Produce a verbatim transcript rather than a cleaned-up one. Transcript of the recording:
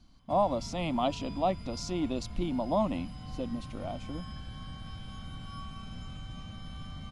"All the same, I should like to see this P. Maloney," said Mister Asher.